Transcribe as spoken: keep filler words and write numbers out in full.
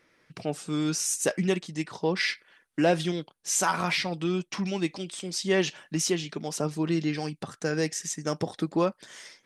prend feu, ça, une aile qui décroche, l'avion s'arrache en deux, tout le monde est contre son siège, les sièges ils commencent à voler, les gens ils partent avec, c'est c'est n'importe quoi.